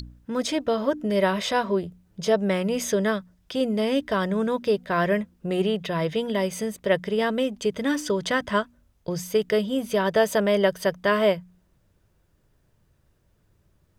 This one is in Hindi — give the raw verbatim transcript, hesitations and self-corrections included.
मुझे बहुत निराशा हुई जब मैंने सुना कि नए कानूनों के कारण मेरी ड्राइविंग लाइसेंस प्रक्रिया में जितना सोचा था उससे कहीं ज्यादा समय लग सकता है।